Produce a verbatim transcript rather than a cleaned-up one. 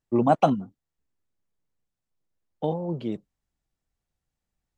Belum mateng? Oh, git